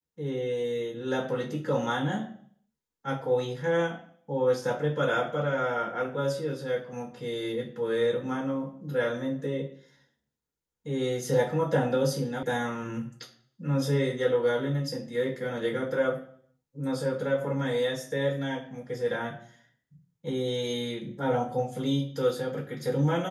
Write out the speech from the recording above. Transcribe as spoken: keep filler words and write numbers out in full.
eh, la política humana acobija o está preparada para algo así, o sea, como que el poder humano realmente eh, será como tan dócil, ¿no? Tan, no sé, dialogable en el sentido de que, bueno, llega otra, no sé, otra forma de vida externa, como que será, eh, habrá un conflicto, o sea, porque el ser humano